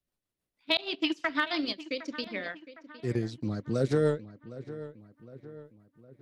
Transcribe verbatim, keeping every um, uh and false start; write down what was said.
Hey, thanks for having me. It's great to be here. It is my pleasure. My pleasure. My pleasure. My pleasure.